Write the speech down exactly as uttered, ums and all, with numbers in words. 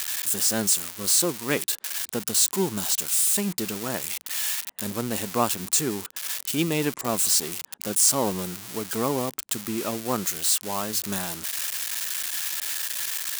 This answer was so great that the schoolmaster fainted away, and when they had brought him to, he made a prophecy that Solomon would grow up to be a wondrous wise man.